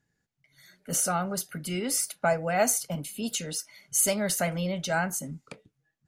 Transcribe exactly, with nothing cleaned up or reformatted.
The song was produced by West and features singer Syleena Johnson.